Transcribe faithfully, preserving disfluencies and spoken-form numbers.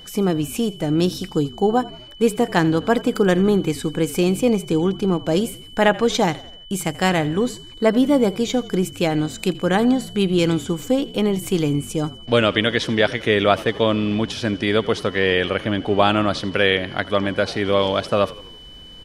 próxima visita a México y Cuba, destacando particularmente su presencia en este último país para apoyar y sacar a luz la vida de aquellos cristianos que por años vivieron su fe en el silencio. Bueno, opino que es un viaje que lo hace con mucho sentido, puesto que el régimen cubano no siempre actualmente ha sido ha estado